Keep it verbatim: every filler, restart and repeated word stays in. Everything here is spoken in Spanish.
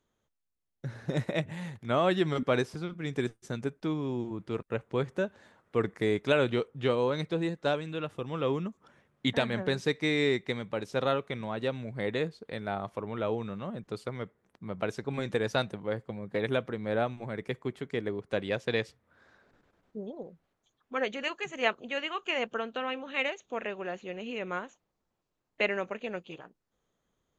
No, oye, me parece súper interesante tu, tu respuesta, porque claro, yo, yo en estos días estaba viendo la Fórmula Uno y también Ajá. pensé que, que me parece raro que no haya mujeres en la Fórmula Uno, ¿no? Entonces me, me parece como interesante, pues como que eres la primera mujer que escucho que le gustaría hacer eso. Uh. Bueno, yo digo que sería, yo digo que de pronto no hay mujeres por regulaciones y demás, pero no porque no quieran.